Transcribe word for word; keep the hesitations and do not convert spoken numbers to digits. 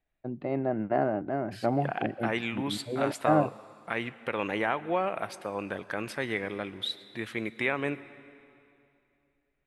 antena, nada, nada. Sí, Estamos hay, en, hay en luz medio de la nada. hasta, hay, perdón, hay agua hasta donde alcanza a llegar la luz. Definitivamente